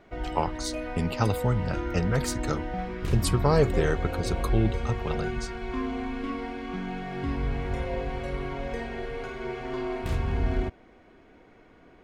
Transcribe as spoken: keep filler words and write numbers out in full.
Auks in California and Mexico can survive there because of cold upwellings.